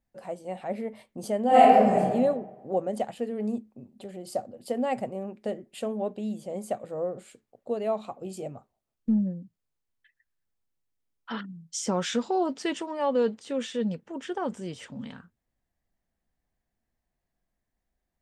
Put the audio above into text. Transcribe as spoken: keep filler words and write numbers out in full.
开心，还是你现在更开心？因为我们假设就是你就是小的，现在肯定的生活比以前小时候是过得要好一些嘛。嗯啊，小时候最重要的就是你不知道自己穷呀。